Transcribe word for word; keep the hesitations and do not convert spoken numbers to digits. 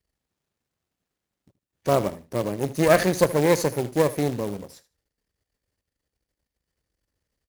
طبعا طبعا. انت اخر سفريه سافرتيها فين بره مصر؟